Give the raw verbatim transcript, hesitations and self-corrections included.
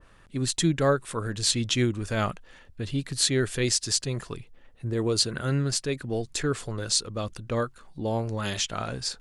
It was too dark for her to see Jude without, but he could see her face distinctly, and there was an unmistakable tearfulness about the dark, long-lashed eyes.